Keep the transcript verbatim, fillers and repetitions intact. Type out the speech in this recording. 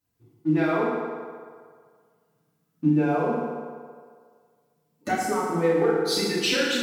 No. No. That's not the way it works. See, the church